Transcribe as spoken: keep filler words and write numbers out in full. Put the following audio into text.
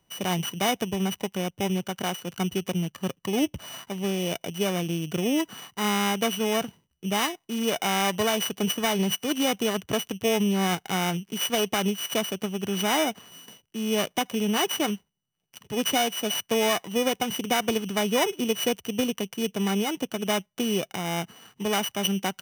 раньше, да, это был, насколько я помню, как раз вот компьютерный клуб, вы делали игру э, «Дозор», да, и э, была еще танцевальная студия, это я вот просто помню э, из своей памяти сейчас это выгружаю, и так или иначе, получается, что вы в этом всегда были вдвоем, или все-таки были какие-то моменты, когда ты э, была, скажем так,